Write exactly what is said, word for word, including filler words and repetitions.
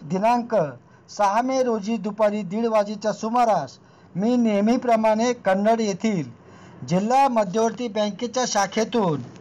दिनांक सहा मे रोजी दुपारी दीड वाजेच्या सुमारास मी नेहमीप्रमाणे कन्नड येथील जिल्हा मध्यवर्ती बँकेच्या शाखेतून